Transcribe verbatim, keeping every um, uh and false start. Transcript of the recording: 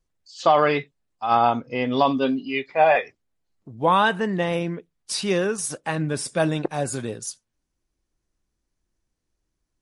Surrey, um, in London, U K. Why the name Tears and the spelling as it is?